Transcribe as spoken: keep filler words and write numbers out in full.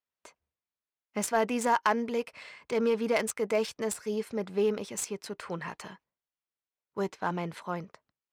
Es war dieser Anblick, der mir wieder ins Gedächtnis rief, mit wem ich es hier zu tun hatte. Whit war mein Freund.